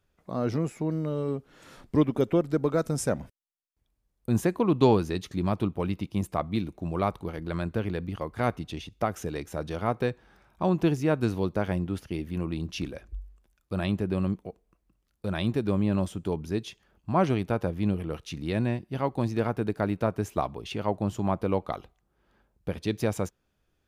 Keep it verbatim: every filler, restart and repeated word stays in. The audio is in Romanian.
a ajuns un producător de băgat în seamă. În secolul douăzeci, climatul politic instabil, cumulat cu reglementările birocratice și taxele exagerate, au întârziat dezvoltarea industriei vinului în Chile. Înainte de, un... Înainte de o mie nouă sute optzeci, majoritatea vinurilor chiliene erau considerate de calitate slabă și erau consumate local. Percepția s-a